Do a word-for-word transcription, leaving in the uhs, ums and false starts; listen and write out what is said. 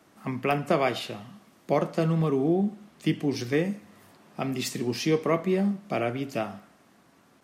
En planta baixa, porta número u tipus D amb distribució pròpia per a habitar.